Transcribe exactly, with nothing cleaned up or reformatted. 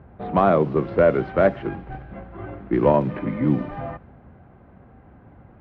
Smiles of satisfaction belong to you.